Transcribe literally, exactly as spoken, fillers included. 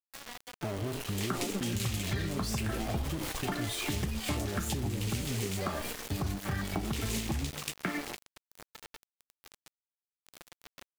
Un retour et lui renoncer à toute prétention sur la seigneurie de Moret.